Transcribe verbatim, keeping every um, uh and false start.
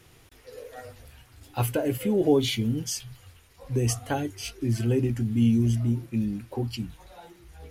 After a few washings, the starch is ready to be used in cooking.